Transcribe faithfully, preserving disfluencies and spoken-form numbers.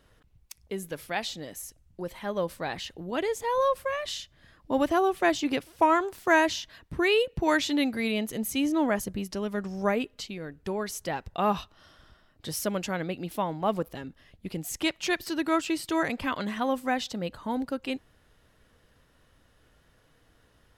is the freshness with HelloFresh. What is HelloFresh? Well, with HelloFresh, you get farm-fresh, pre-portioned ingredients and seasonal recipes delivered right to your doorstep. Oh, just someone trying to make me fall in love with them. You can skip trips to the grocery store and count on HelloFresh to make home cooking